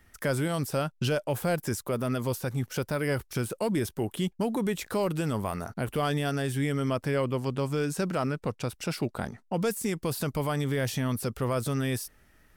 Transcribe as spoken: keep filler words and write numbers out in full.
wskazująca, że oferty składane w ostatnich przetargach przez obie spółki mogły być koordynowane. Aktualnie analizujemy materiał dowodowy zebrany podczas przeszukań. Obecnie postępowanie wyjaśniające prowadzone jest